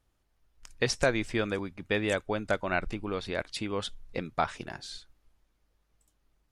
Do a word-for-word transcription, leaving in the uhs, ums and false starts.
Esta edición de Wikipedia cuenta con artículos y archivos en páginas.